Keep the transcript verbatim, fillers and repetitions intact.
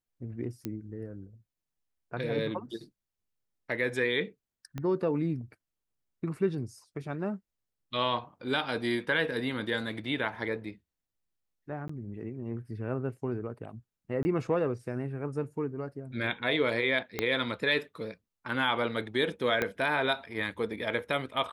ال بي اس دي اللي هي ال- تعرفش الحاجات آه، دي خالص؟ حاجات زي ايه؟ دوتا وليج، ليج اوف ليجندز مش عنها؟ اه لا، دي طلعت قديمه، دي انا جديد على الحاجات دي. لا يا عم دي مش قديمه، هي لسه شغاله زي الفل دلوقتي يا عم. هي قديمه شويه بس يعني هي شغاله زي الفل دلوقتي يعني. ما ايوه، هي هي لما طلعت ك- انا عبال ما كبرت وعرفتها، لا يعني كنت عرفتها متاخر.